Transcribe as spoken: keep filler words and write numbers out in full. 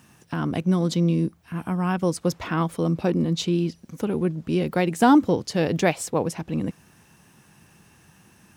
um, acknowledging new uh, arrivals was powerful and potent, and she thought it would be a great example to address what was happening in the